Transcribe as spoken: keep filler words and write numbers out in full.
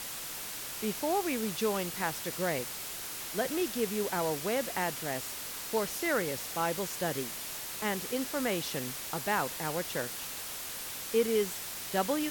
Before we rejoin Pastor Greg, let me give you our web address for serious Bible study and information about our church. It is w